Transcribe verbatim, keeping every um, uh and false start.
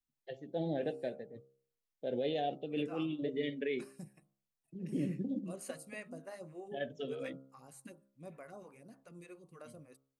ऐसी तो हम हरकत करते थे। पर भाई आप तो ये तो बिल्कुल आप लेजेंडरी। और सच में पता है वो, हैट्स ऑफ मैं, मैं भाई। आज तक मैं बड़ा हो गया ना, तब मेरे को थोड़ा सा महसूस